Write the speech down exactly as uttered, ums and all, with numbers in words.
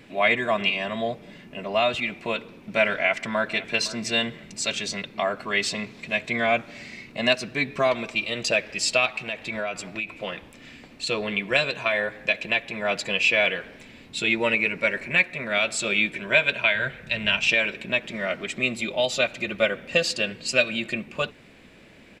wider on the animal, and it allows you to put better aftermarket pistons in, such as an Arc Racing connecting rod. And that's a big problem with the Intech. The stock connecting rod's a weak point. So when you rev it higher, that connecting rod's going to shatter. So you want to get a better connecting rod so you can rev it higher and not shatter the connecting rod, which means you also have to get a better piston so that way you can put